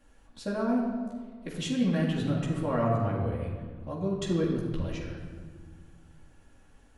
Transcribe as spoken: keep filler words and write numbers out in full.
Said I, "If the shooting match is not too far out of my way, I'll go to it with pleasure."